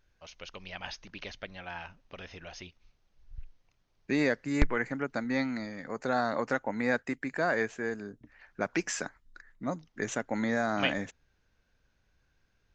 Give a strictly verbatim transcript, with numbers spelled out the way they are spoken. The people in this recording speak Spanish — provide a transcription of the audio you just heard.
pues comida más típica española, por decirlo así. Sí, aquí, por ejemplo, también eh, otra, otra comida típica es el, la pizza, ¿no? Esa comida, Hombre,